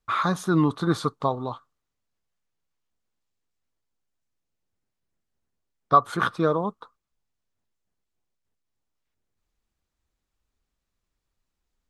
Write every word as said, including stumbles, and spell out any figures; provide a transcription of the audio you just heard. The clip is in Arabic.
حاسس انه تنس الطاولة. طب في اختيارات؟